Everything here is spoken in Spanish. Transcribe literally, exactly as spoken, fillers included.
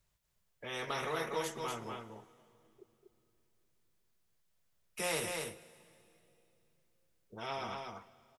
Eh, Marruecos, mango. ¿Qué? Ah.